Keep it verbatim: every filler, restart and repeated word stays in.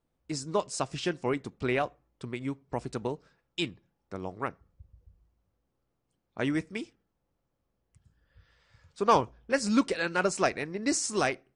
is not sufficient for it to play out to make you profitable in the long run. Are you with me? So now, let's look at another slide. And in this slide,